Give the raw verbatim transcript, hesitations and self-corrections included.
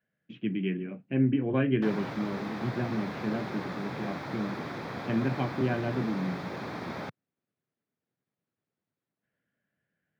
gibi geliyor. Hem bir olay geliyor başıma, gizem var, bir şeyler çözüyor, bir şey aksiyon var. Hem de farklı yerlerde bulunuyor.